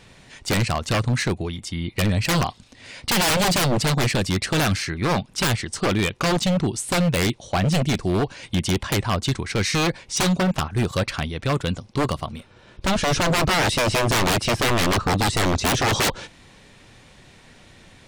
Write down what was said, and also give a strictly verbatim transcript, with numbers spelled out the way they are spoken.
减少交通事故以及人员伤亡。这个研究项目将会涉及车辆使用、驾驶策略、高精度三维环境地图以及配套基础设施、相关法律和产业标准等多个方面。当时双方都有信心，在为期三年的合作项目结束后，